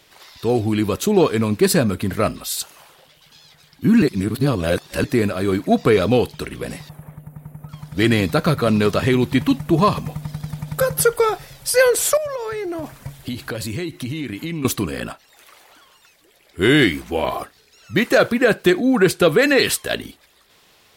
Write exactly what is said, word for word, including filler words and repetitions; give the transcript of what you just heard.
Touhuilivat Suloenon kesämökin rannassa. Yllenyrjalla tälteen ajoi upea moottorivene. Veneen takakannelta heilutti tuttu hahmo. Katsokaa, se on Suloeno! Hihkaisi Heikki Hiiri innostuneena. Hei vaan, mitä pidätte uudesta veneestäni?